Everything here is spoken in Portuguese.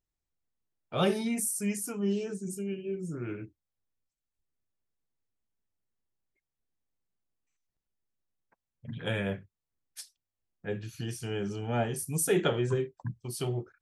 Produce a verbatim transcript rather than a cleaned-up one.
Ah, isso, isso mesmo, isso mesmo. É, é difícil mesmo, mas não sei, talvez aí o seu